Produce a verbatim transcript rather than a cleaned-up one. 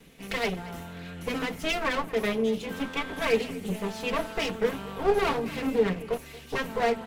Guys, the material that I need you to get ready is a sheet of paper, una hoja en blanco, la cual